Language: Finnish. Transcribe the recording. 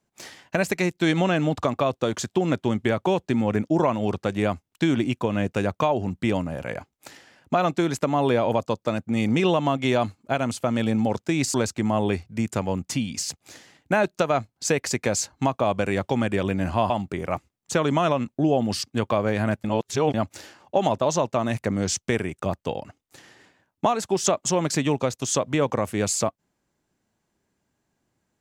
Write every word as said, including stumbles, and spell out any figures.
Hänestä kehittyi monen mutkan kautta yksi tunnetuimpia koottimuodin uranuurtajia, tyyli-ikoneita ja kauhun pioneereja. Mailan tyylistä mallia ovat ottaneet niin Milla Magia, Addams Familyn Mortiz-leskimalli Dita Von Teese. Näyttävä, seksikäs, makaberi ja komediallinen hampiira. Se oli Mailan luomus, joka vei hänet ja omalta osaltaan ehkä myös perikatoon. Maaliskuussa suomeksi julkaistussa biografiassa